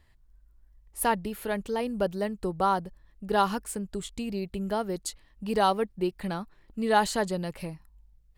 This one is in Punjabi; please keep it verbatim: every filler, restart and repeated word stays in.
ਸਾਡੀ ਫਰੰਟਲਾਈਨ ਬਦਲਣ ਤੋਂ ਬਾਅਦ ਗ੍ਰਾਹਕ ਸੰਤੁਸ਼ਟੀ ਰੇਟਿੰਗਾਂ ਵਿੱਚ ਗਿਰਾਵਟ ਦੇਖਣਾ ਨਿਰਾਸ਼ਾਜਨਕ ਹੈ।